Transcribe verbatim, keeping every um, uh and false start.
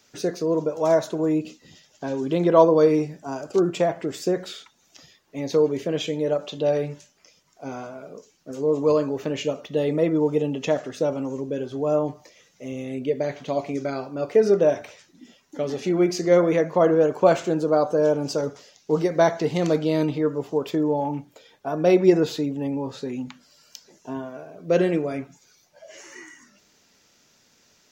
six a little bit last week. Uh, we didn't get all the way uh, through chapter six, and so we'll be finishing it up today. Uh, or Lord willing, we'll finish it up today. Maybe we'll get into chapter seven a little bit as well and get back to talking about Melchizedek, because a few weeks ago we had quite a bit of questions about that, and so we'll get back to him again here before too long. Uh, maybe this evening, we'll see. Uh, but anyway,